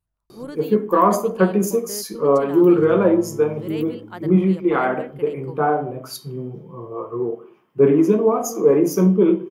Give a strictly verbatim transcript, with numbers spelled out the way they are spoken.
If you உறுதியும் cross the தன்னம்பிக்கையும் கொண்டு thirty-six, uh, you will துணிச்சலாக இருப்போம். realize then he will விரைவில் அதற்குரிய immediately பலன்கள் add the கிடைக்கும். entire next new uh, row. The reason was very simple.